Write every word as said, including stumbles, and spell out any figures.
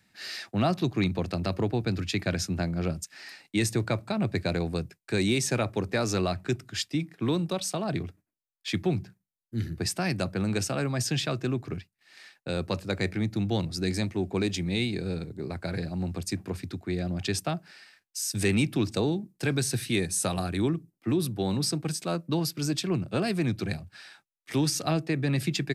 Un alt lucru important, apropo pentru cei care sunt angajați, este o capcană pe care o văd, că ei se raportează la cât câștig luând doar salariul. Și punct. Mm-hmm. Păi stai, dar pe lângă salariu mai sunt și alte lucruri. Uh, poate dacă ai primit un bonus. De exemplu, colegii mei, uh, la care am împărțit profitul cu ei anul acesta, venitul tău trebuie să fie salariul plus bonus împărțit la douăsprezece luni. Ăla e venitul real. Plus alte beneficii pe